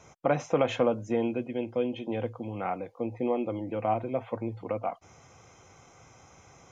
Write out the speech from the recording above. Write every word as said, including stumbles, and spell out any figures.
Presto lasciò l'azienda e diventò ingegnere comunale, continuando a migliorare la fornitura d'acqua.